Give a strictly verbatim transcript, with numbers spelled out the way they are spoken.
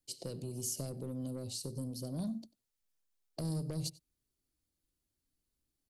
işte bilgisayar bölümüne başladığım zaman. Ee, baş...